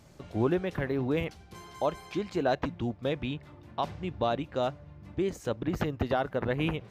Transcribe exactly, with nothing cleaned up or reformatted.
गोले में खड़े हुए हैं और चिलचिलाती धूप में भी अपनी बारी का बेसब्री से इंतजार कर रहे हैं।